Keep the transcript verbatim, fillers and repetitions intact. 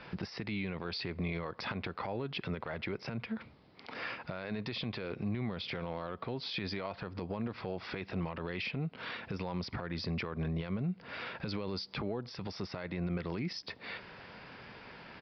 the City University of New York's Hunter College and the Graduate Center. Uh, in addition to numerous journal articles, she is the author of the wonderful Faith and Moderation, Islamist Parties in Jordan and Yemen, as well as Towards Civil Society in the Middle East.